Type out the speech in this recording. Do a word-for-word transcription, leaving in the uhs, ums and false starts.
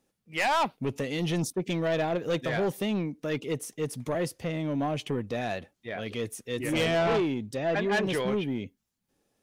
Yeah, with the engine sticking right out of it, like the yeah. whole thing, like it's it's Bryce paying homage to her dad. Yeah, like it's it's yeah. like, hey, Dad, and, you were in this George. movie.